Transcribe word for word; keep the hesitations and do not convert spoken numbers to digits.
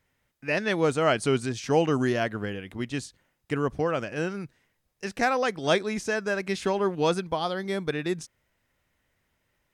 then it was, all right, so is his shoulder re-aggravated? Can we just get a report on that? And then it's kind of like lightly said that like his shoulder wasn't bothering him, but it is.